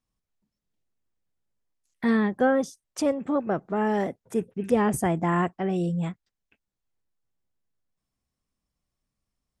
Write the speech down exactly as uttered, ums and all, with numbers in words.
อ่าก็เช่นพวกแบบว่าจิตวิทยาสายดาร์กอะไรอย่างเงี้ย